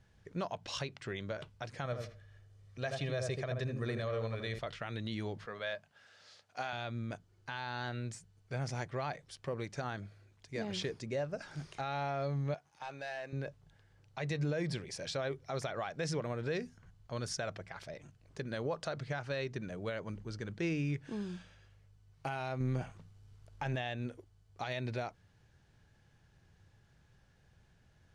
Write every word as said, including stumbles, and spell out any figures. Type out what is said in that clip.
not a pipe dream, but I'd kind of left, left university, kind of didn't really know what I wanted to do, fucked around in New York for a bit. Um, and then I was like, right, it's probably time to get yeah. my shit together. Um, and then I did loads of research. So I, I was like, right, this is what I want to do. I want to set up a cafe. Didn't know what type of cafe, didn't know where it was going to be. Mm. Um, and then I ended up